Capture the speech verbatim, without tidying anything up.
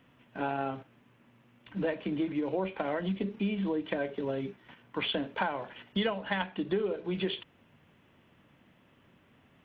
uh, that can give you a horsepower, and you can easily calculate percent power. You don't have to do it. We just